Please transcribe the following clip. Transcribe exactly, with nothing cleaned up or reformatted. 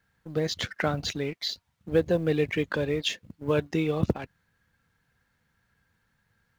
Best translates with a military courage worthy of admiration.